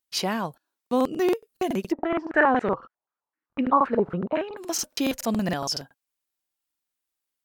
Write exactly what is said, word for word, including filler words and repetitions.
speciaal, want nu ben ik de presentator. In aflevering één was het Tjeerd van den Elzen.